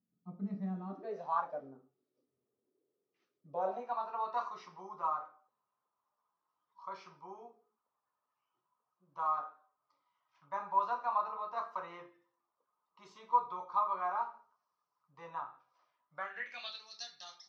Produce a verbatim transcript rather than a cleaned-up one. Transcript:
अपने ख्यालात का इजहार करना। बालनी का मतलब होता है खुशबूदार, खुशबूदार। बैम्बोजल का मतलब होता है फरेब, किसी को धोखा वगैरह देना। बैंडेड का मतलब होता है डाकू,